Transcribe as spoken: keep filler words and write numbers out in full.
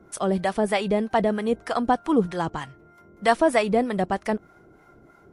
oleh Dava Zaidan pada menit ke empat puluh delapan. Dava Zaidan mendapatkan